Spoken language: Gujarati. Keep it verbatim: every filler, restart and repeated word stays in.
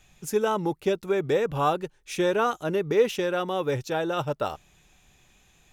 સિલસિલા મુખ્યત્વે બે ભાગ, શેરા અને બે શેરામાં વહેંચાયેલા હતા.